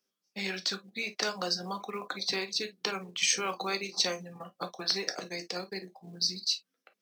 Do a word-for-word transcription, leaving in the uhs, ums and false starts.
Aherutse kubwira itangazamakuru ko iki ari cyo gitaramo gishobora kuba ari icya nyuma akoze agahita ahagarika umuziki